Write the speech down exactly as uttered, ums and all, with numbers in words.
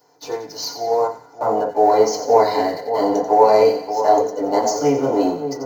drew the swarm on the boy's forehead, and the boy felt immensely relieved.